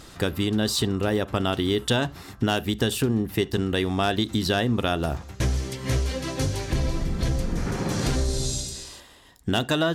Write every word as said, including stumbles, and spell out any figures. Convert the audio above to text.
Gavena sy ny ray ampana rehetra na vita sony ny fetin'ny ray omaly izahay mirala. Nankalaza